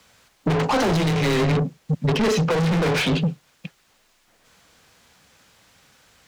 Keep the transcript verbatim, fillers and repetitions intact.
Mais pourquoi t'as dit les... Mais quelle c'est pas une fille?